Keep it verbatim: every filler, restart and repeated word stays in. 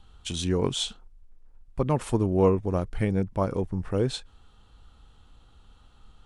which is yours, but not for the world what I painted by open praise.